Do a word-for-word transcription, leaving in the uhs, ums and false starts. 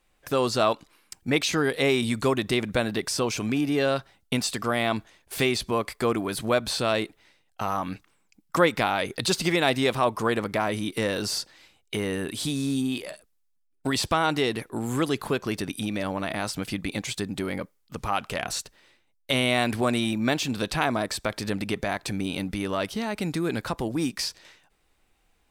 those out. Make sure, A, you go to David Benedict's social media, Instagram, Facebook, go to his website. Um, great guy. Just to give you an idea of how great of a guy he is, is he responded really quickly to the email when I asked him if he'd be interested in doing a, the podcast. And when he mentioned the time, I expected him to get back to me and be like, yeah, I can do it in a couple weeks.